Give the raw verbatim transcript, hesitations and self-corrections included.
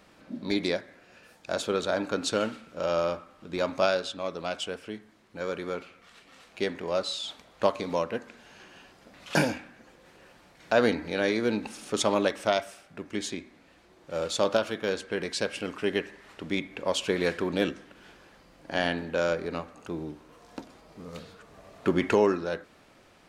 media. As far as I'm concerned, uh, the umpires nor the match referee never ever came to us talking about it. I mean, you know, even for someone like Faf du Plessis, uh, South Africa has played exceptional cricket to beat Australia two nil, and uh, you know, to uh, to be told that